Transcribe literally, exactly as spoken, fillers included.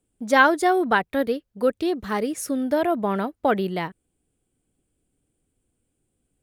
ଯାଉ ଯାଉ ବାଟରେ ଗୋଟିଏ ଭାରି ସୁନ୍ଦର ବଣ ପଡ଼ିଲା ।